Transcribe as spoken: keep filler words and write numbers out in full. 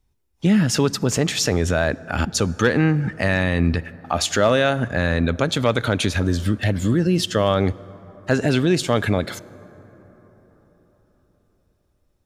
Yeah. So what's what's interesting is that uh, so Britain and Australia and a bunch of other countries have these had really strong has has a really strong kind of like